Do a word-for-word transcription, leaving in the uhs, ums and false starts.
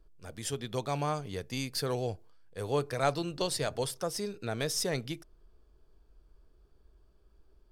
Να πεις ότι το έκαμα γιατί ξέρω εγώ. Εγώ κράτουν το σε απόσταση να μέσα σε αγγίξω.